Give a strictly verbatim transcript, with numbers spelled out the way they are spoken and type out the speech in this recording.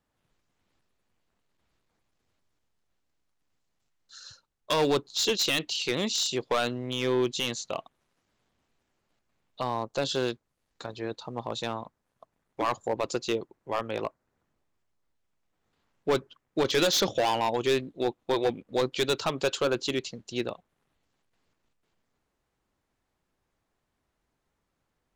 呃，我之前挺喜欢 New Jeans 的啊、但是感觉他们好像玩火把自己玩没了。我我觉得是黄了，我觉得我我我我觉得他们再出来的几率挺低的。